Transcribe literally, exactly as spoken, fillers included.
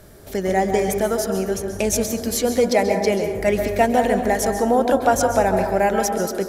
Federal de Estados Unidos en sustitución de Janet Yellen, calificando al reemplazo como otro paso para mejorar los prospectos